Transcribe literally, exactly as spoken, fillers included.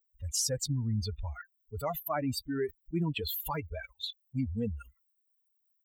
that sets Marines apart. With our fighting spirit, we don't just fight battles, we win them.